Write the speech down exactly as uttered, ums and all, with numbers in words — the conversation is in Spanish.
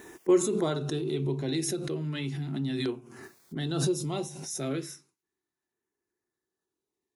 Por su parte, el vocalista Tom Meighan añadió: "Menos es más, ¿sabes?